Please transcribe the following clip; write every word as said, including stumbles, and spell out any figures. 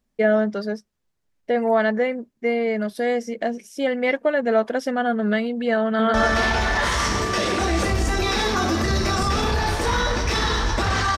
entonces tengo ganas de, de no sé, si, si el miércoles de la otra semana no me han enviado nada.